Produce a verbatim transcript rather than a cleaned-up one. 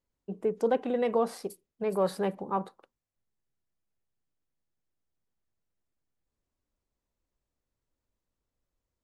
E ter todo aquele negócio, negócio, né, com auto.